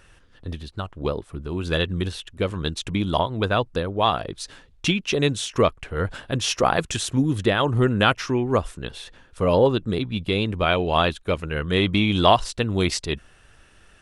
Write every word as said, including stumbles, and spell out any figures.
And it is not well for those that administer governments to be long without their wives. Teach and instruct her, and strive to smooth down her natural roughness, for all that may be gained by a wise governor may be lost and wasted.